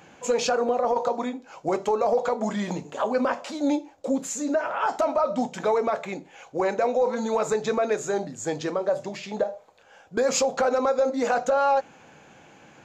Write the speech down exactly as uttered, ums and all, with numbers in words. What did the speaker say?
Sharumara ho kaburini, wetola ho kaburini, ngawe makini, kutsina, hata mbadutu, ngawe makini. Wenda ngovi miwa zenjema ne zembi, zenjema ngazi dushinda. Besho kana madhambi hata